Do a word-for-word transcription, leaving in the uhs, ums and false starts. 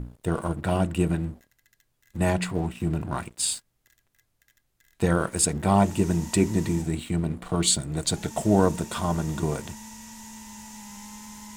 there are God-given natural human rights. There is a God-given dignity to the human person that's at the core of the common good.